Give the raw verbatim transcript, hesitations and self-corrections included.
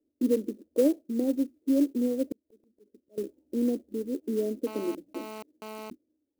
identificó más de cien nuevas especies vegetales, una tribu y once generaciones.